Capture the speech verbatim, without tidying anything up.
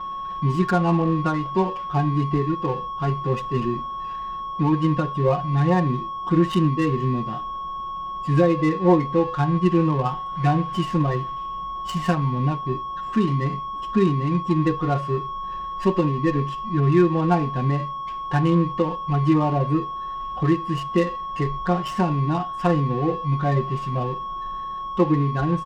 身近な問題と感じていると回答している。老人たちは悩み苦しんでいるのだ。取材で多いと感じるのは団地住まい、資産もなく低い、ね、低い年金で暮らす、外に出る余裕もないため他人と交わらず孤立して結果悲惨な最後を迎えてしまう。特に男性